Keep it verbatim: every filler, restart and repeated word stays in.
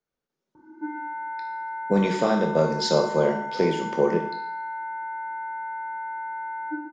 When you find a bug in software, please report it.